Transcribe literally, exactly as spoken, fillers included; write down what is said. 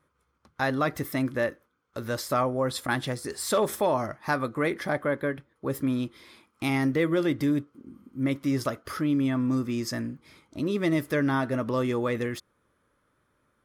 I'd like to think that the Star Wars franchises so far have a great track record with me, and they really do make these like premium movies, and and even if they're not going to blow you away, there's